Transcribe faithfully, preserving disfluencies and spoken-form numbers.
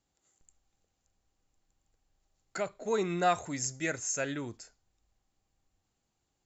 какой нахуй сбер салют